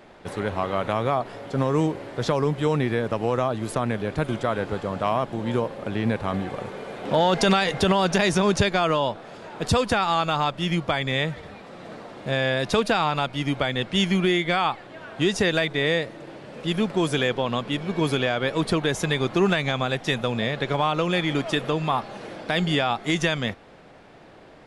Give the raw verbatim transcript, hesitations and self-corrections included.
ဆိုတဲ့ဟာကဒါကကျွန်တော်တို့တစ်လျှောက်လုံးပြောနေတဲ့သဘောထားအယူဆနဲ့လည်းထပ်တူကြတဲ့အတွက်ကြောင့်ဒါကပို့ပြီးတော့အလေးနဲ့ထားမိပါတယ်။အော်ကျွန်တော်ကျွန်တော်အကြိုက်ဆုံးအချက်ကတော့အချုပ်ချာအာဏာဟာပြည်သူပိုင်တယ်။အဲအချုပ်ချာအာဏာပြည်သူပိုင်တယ်ပြည်သူတွေကရွေးချယ်လိုက်တဲ့ပြည်သူကိုယ်စားလှယ်ပေါ့နော်ပြည်သူကိုယ်စားလှယ်ကပဲအုပ်ချုပ်တဲ့စနစ်ကိုသူတို့နိုင်ငံမှာလည်းကျင့်သုံးတယ်။တကမ္ဘာလုံးလည်းဒီလိုကျင့်သုံးမှတိုင်းပြည်ကအေးချမ်းမယ်